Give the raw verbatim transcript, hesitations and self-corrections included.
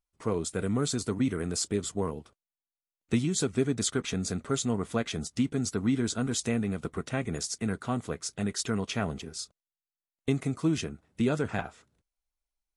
Prose that immerses the reader in the Spiv's world. The use of vivid descriptions and personal reflections deepens the reader's understanding of the protagonist's inner conflicts and external challenges. In conclusion, The Other Half